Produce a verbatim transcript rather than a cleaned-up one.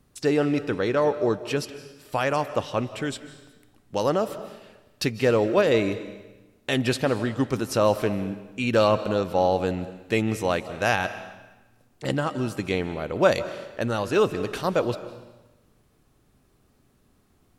stay underneath the radar or just fight off the hunters well enough to get away and just kind of regroup with itself and eat up and evolve and things like that and not lose the game right away. And that was the other thing. The combat was